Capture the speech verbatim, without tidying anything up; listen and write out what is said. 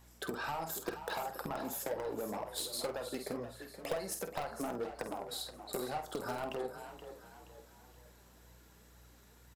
to have the Pac-Man follow the mouse, so that we can place the Pac-Man with the mouse. So we have to handle